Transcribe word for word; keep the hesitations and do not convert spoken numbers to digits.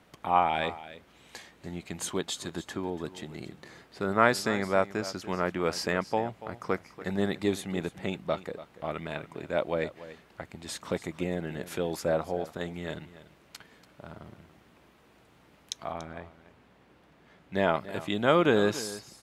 I, and you can switch to the tool that you need. So the nice thing about this is when I do a sample, I click, and then it gives me the paint bucket automatically. That way I can just click again and it fills that whole thing in. Um, I. Now, if you notice,